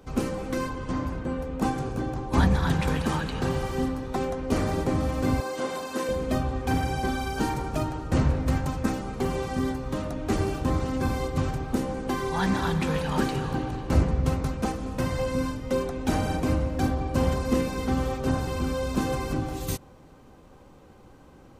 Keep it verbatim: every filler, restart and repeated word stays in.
one hundred Audio. one hundred Audio.